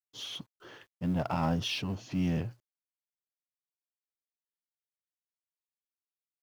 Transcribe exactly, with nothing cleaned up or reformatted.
and the eyes show fear.